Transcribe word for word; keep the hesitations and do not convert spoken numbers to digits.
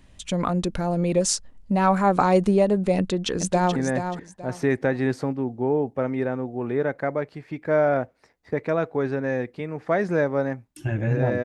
unto Palmeiras. Now have I the advantage as thou, as né? thou, as thou. Acertar a direção do gol para mirar no goleiro acaba que fica, fica aquela coisa, né? Quem não faz, leva, né? É verdade.